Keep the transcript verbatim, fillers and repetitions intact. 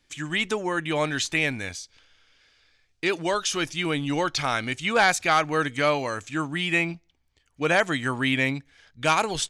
If you read the word, you'll understand this. It works with you in your time. If you ask God where to go, or if you're reading, whatever you're reading, God will